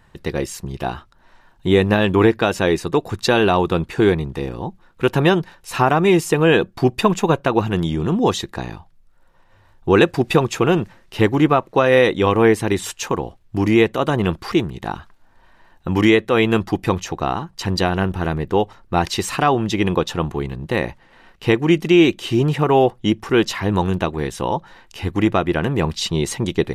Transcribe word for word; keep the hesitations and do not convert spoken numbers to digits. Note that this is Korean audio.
때가 있습니다. 옛날 노래 가사에서도 곧잘 나오던 표현인데요. 그렇다면 사람의 일생을 부평초 같다고 하는 이유는 무엇일까요? 원래 부평초는 개구리밥과의 여러 해살이 수초로 물 위에 떠다니는 풀입니다. 물 위에 떠있는 부평초가 잔잔한 바람에도 마치 살아 움직이는 것처럼 보이는데 개구리들이 긴 혀로 이 풀을 잘 먹는다고 해서 개구리밥이라는 명칭이 생기게 된